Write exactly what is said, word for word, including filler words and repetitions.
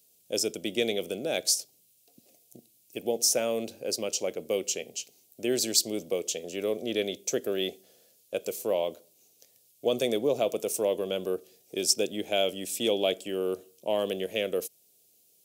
as at the beginning of the next, it won't sound as much like a bow change. There's your smooth bow change. You don't need any trickery at the frog. One thing that will help with the frog, remember, is that you have, you feel like your arm and your hand are